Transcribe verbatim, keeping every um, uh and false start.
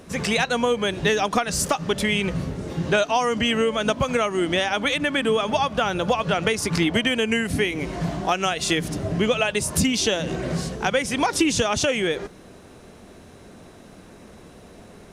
Basically, at the moment, I'm kind of stuck between the R and B room and the Bhangra room, yeah, and we're in the middle. And what I've done, what I've done, basically, we're doing a new thing on Night Shift. We got like this T-shirt, and basically my T-shirt, I'll show you it.